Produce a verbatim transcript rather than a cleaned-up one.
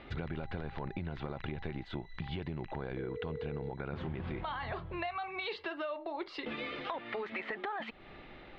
Zgrabila telefon i nazvala prijateljicu, jedinu koja joj u tom trenu mogla razumjeti. Majo, nemam ništa za obući. Opusti se, dolazi...